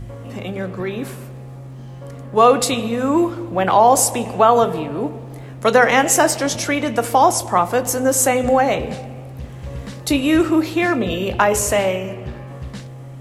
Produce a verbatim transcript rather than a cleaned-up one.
in your grief. Woe to you when all speak well of you, for their ancestors treated the false prophets in the same way. To you who hear me, I say,